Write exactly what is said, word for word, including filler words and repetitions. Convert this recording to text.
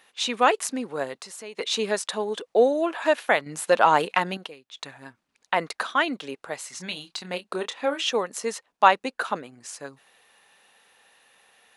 She writes me word to say that she has told all her friends that I am engaged to her, and kindly presses me to make good her assurances by becoming so.